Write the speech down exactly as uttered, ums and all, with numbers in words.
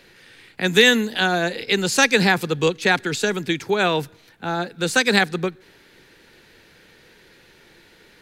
And then uh, in the second half of the book, chapter seven through twelve, uh, the second half of the book